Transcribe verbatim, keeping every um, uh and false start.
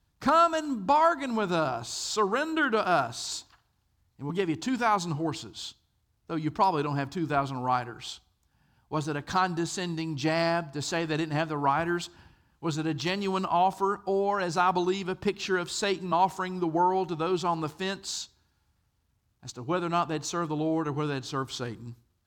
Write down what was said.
Come and bargain with us. Surrender to us. And we'll give you two thousand horses, though you probably don't have two thousand riders. Was it a condescending jab to say they didn't have the riders? Was it a genuine offer? Or, as I believe, a picture of Satan offering the world to those on the fence as to whether or not they'd serve the Lord or whether they'd serve Satan?